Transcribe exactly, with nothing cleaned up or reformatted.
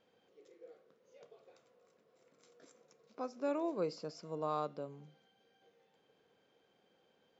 поздоровайся с владом